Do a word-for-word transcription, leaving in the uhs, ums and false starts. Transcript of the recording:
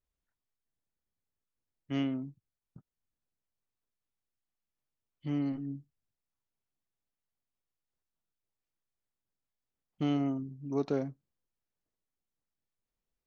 हम्म। हम्म। हम्म, वो तो है।